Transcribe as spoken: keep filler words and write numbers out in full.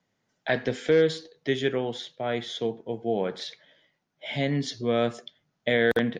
At the first Digital Spy Soap Awards, Hemsworth earned